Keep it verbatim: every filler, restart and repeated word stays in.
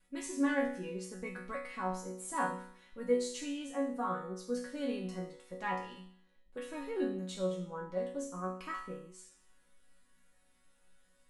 Missus Merrithew's The Big Brick House itself, with its trees and vines, was clearly intended for Daddy, but for whom, the children wondered, was Aunt Cathy's?